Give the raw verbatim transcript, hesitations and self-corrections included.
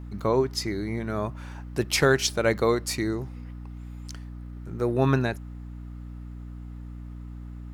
go to, you know, the church that I go to, the woman that